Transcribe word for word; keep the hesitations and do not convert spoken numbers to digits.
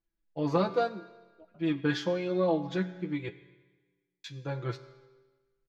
O zaten bir beş on yıla olacak gibi geliyor. Şimdiden göster.